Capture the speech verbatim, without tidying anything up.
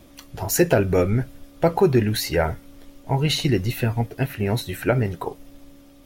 Dans cet album, Paco de Lucía enrichit les différentes influences du flamenco.